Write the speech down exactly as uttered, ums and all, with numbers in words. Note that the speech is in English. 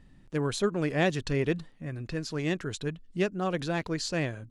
They were certainly agitated and intensely interested, yet not exactly sad.